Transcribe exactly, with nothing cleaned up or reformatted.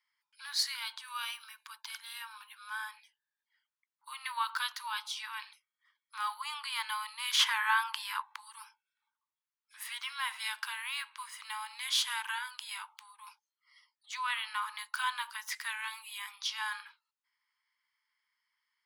Nusu ya jua imepotelea mlimani. Huu ni wakati wa jioni. Mawingu yanaonesha rangi ya buluu. Vilima vya karibu vinaonesha rangi ya buluu. Jua linaonekana katika rangi ya njano.